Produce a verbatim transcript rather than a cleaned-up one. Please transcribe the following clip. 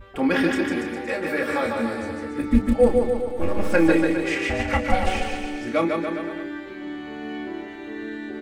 תומכת אלף ואחד ופתאום כל המחנה כפש זה גם גם